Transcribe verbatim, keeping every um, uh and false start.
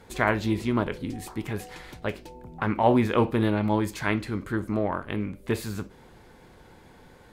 strategies you might have used, because like I'm always open and I'm always trying to improve more, and this is a